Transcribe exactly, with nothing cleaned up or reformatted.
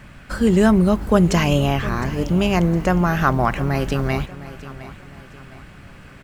คือเรื่องมันก็กวนใจไงคะคือไม่งั้นจะมาหาหมอทำไมจริงไหม